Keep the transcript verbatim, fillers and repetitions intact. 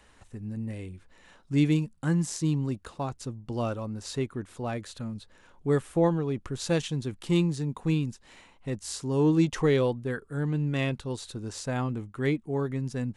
in the nave, leaving unseemly clots of blood on the sacred flagstones where formerly processions of kings and queens had slowly trailed their ermine mantles to the sound of great organs and